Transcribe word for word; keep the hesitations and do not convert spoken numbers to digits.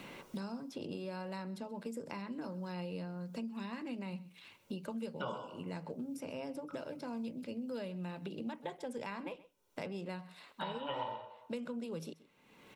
Đó, chị ờ, làm cho một cái dự án ở ngoài ờ, Thanh Hóa này này, thì công việc của chị Ồ, là cũng sẽ giúp đỡ cho những cái người mà bị mất đất cho dự án ấy, tại vì là à, cái à, bên công ty của chị